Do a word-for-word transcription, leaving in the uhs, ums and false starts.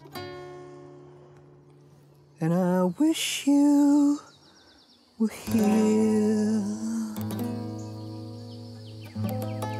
And I wish you were here.